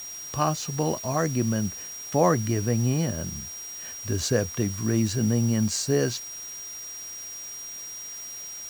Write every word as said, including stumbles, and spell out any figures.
possible argument for giving in. Deceptive reasoning insists